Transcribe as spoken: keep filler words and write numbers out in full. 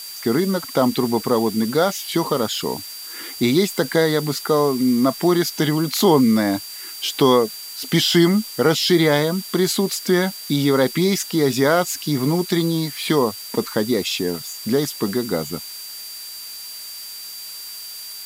рынок, там трубопроводный газ, все хорошо. И есть такая, я бы сказал, напористо-революционная, что спешим, расширяем присутствие, и европейский, и азиатский, и внутренний, все подходящее для СПГ газа.